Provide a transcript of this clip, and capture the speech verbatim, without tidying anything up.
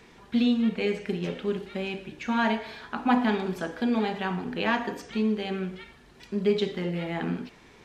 plini de zgârieturi pe picioare. Acum te anunță când nu mai vrea mângâiat, îți prinde degetele